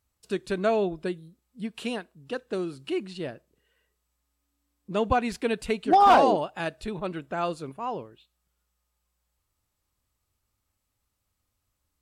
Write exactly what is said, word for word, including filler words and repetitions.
to know that you can't get those gigs yet. Nobody's going to take your Why? call at two hundred thousand followers.